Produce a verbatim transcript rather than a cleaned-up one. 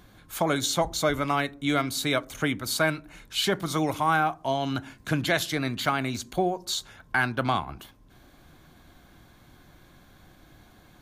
Follows stocks overnight, U M C up three percent. Shippers all higher on congestion in Chinese ports and demand.